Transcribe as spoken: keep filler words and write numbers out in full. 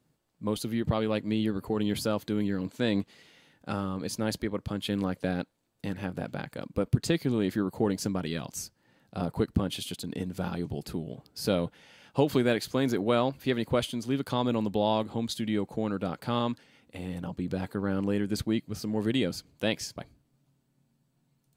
most of you are probably like me. You're recording yourself doing your own thing. Um, it's nice to be able to punch in like that and have that backup. But particularly if you're recording somebody else, uh, Quick Punch is just an invaluable tool. So hopefully that explains it well. If you have any questions, leave a comment on the blog, home studio corner dot com, and I'll be back around later this week with some more videos. Thanks. Bye.